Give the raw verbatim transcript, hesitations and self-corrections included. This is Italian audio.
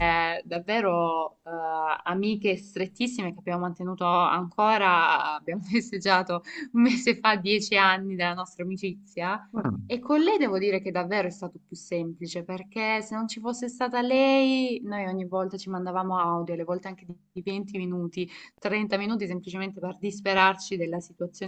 davvero eh, amiche strettissime che abbiamo mantenuto ancora, abbiamo festeggiato un mese fa dieci anni della nostra amicizia Ah, e con lei devo dire che davvero è stato più semplice perché se non ci fosse stata lei, noi ogni volta ci mandavamo audio, alle volte anche di di venti minuti, trenta minuti semplicemente per disperarci della situazione